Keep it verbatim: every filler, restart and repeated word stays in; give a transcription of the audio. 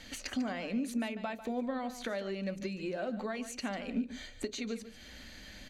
claims made by former Australian of the Year, Grace Tame, that she was